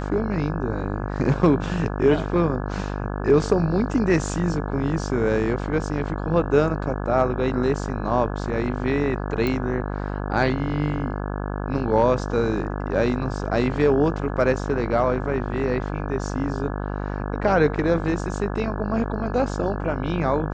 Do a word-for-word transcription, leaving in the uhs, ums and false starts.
filme ainda. Eu, eu, tipo, eu sou muito indeciso com isso, velho. Eu fico assim, eu fico rodando o catálogo, aí lê sinopse, aí vê trailer, aí não gosta, aí, não, aí vê outro, parece ser legal, aí vai ver, aí fica indeciso. Cara, eu queria ver se você tem alguma recomendação pra mim, algo